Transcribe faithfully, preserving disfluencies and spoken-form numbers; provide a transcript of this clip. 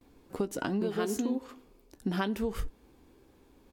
kurz angerissen. Ein Handtuch? Ein Handtuch